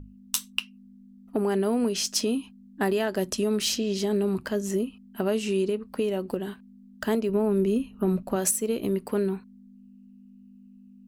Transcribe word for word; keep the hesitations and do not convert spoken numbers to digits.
Omwana w'omwishiki ari hagati y'omushaija n'omukazi abajwire ebikwiragura kandi bombi bamukwasire emikono.